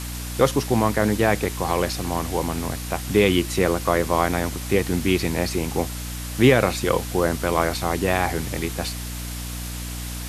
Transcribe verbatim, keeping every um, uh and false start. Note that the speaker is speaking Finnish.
Joskus kun mä oon käynyt jääkiekkohallissa, mä oon huomannut, että D J:t siellä kaivaa aina jonkun tietyn biisin esiin, kun vierasjoukkueen pelaaja saa jäähyn. Eli tässä